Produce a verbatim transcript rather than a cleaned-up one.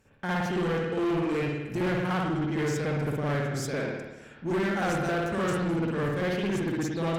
accurate only, they're happy with your seventy-five percent. Whereas that person with the perfectionist, if it's not